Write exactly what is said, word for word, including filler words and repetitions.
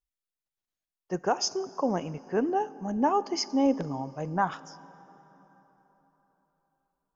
De gasten komme yn 'e kunde mei Nautysk Nederlân by nacht.